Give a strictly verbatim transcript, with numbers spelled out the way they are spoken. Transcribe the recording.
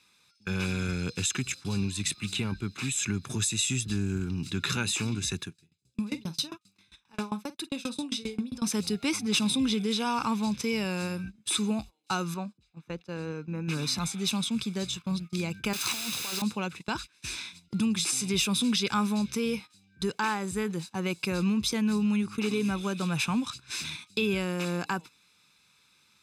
Euh, est-ce que tu pourrais nous expliquer un peu plus le processus de, de création de cette E P ? Oui, bien sûr. Alors en fait, toutes les chansons que j'ai mises dans cette E P, c'est des chansons que j'ai déjà inventées euh, souvent avant. En fait, euh, même c'est, c'est des chansons qui datent, je pense, d'il y a quatre ans, trois ans pour la plupart. Donc c'est des chansons que j'ai inventées de A à Z avec euh, mon piano, mon ukulélé, ma voix dans ma chambre. Et euh, après,